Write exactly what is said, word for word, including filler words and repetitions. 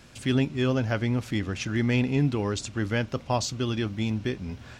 feeling ill and having a fever should remain indoors to prevent the possibility of being bitten